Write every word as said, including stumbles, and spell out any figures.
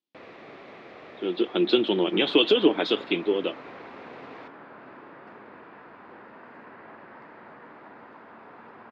就是这很正宗的。你要说这种还是挺多的。